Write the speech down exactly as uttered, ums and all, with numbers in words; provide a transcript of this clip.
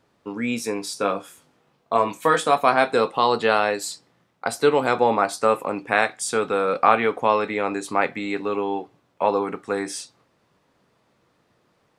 reason stuff. Um, first off, I have to apologize. I still don't have all my stuff unpacked, so the audio quality on this might be a little all over the place.